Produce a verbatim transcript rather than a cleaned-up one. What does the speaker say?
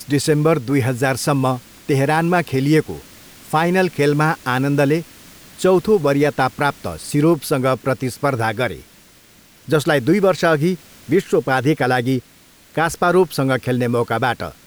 December दुई हजारसम्म तेहरानमा खेलिएको फाइनल खेलमा आनन्दले चौथो वरियता प्राप्त सिरोभसँग प्रतिस्पर्धा गरे, जसलाई दुई वर्षअघि विश्व उपाधिका लागि कास्पारोभसँग खेल्ने मौकाबाट